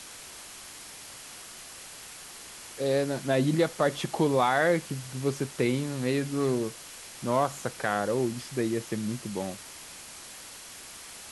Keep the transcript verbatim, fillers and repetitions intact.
É, na, na ilha particular que você tem no meio do. Nossa, cara, oh, isso daí ia ser muito bom.